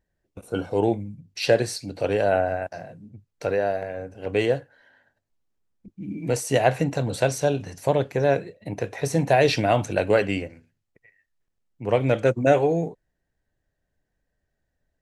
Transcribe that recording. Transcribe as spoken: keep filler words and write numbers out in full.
في الحروب شرس بطريقة بطريقة غبية. بس عارف انت المسلسل تتفرج كده انت تحس انت عايش معاهم في الاجواء دي يعني. براجنر ده دماغه.